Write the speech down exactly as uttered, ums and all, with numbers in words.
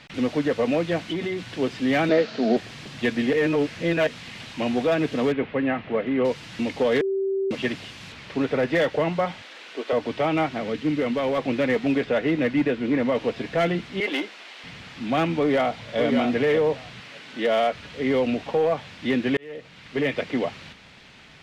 tumekuja pamoja ili tuwasiliane, tujadiliane ina mambo gani tunaweza kufanya kwa hiyo mkoa yetu Mashariki. Tunatarajia kwamba tutakutana na wajumbe ambao wako ndani ya bunge sahihi na leaders wengine ambao kwa serikali ili mambo ya eh, maendeleo ya hiyo mkoa iendelee bila inatakiwa.